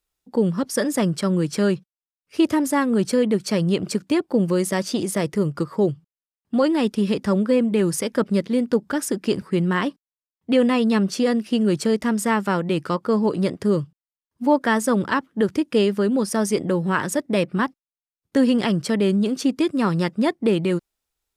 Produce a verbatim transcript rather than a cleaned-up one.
cùng hấp dẫn dành cho người chơi. Khi tham gia, người chơi được trải nghiệm trực tiếp cùng với giá trị giải thưởng cực khủng. Mỗi ngày thì hệ thống game đều sẽ cập nhật liên tục các sự kiện khuyến mãi. Điều này nhằm tri ân khi người chơi tham gia vào để có cơ hội nhận thưởng. Vua cá rồng app được thiết kế với một giao diện đồ họa rất đẹp mắt. Từ hình ảnh cho đến những chi tiết nhỏ nhặt nhất để đều